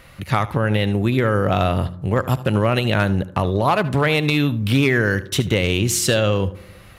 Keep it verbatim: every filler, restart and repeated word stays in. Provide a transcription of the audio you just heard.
Cochran, and we are uh, we're up and running on a lot of brand new gear today. So